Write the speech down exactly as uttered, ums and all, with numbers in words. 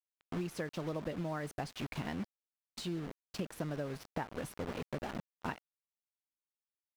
research a little bit more as best you can to take some of those that risk away for them. I,